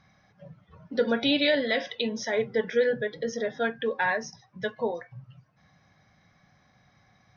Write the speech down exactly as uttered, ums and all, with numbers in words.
The material left inside the drill bit is referred to as the core.